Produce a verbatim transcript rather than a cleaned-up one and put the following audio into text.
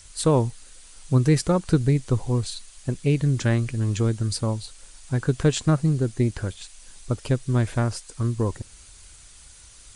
So, when they stopped to bait the horse, and ate and drank and enjoyed themselves, I could touch nothing that they touched, but kept my fast unbroken.